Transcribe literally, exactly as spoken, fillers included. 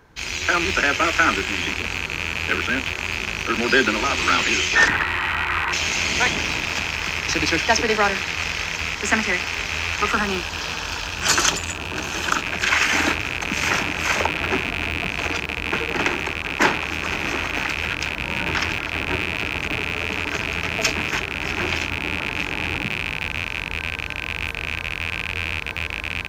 Well, used to have five times as many people. Ever since, there's more dead than alive around here. Right. Cemetery. That's where they brought her. The cemetery. Look for her name.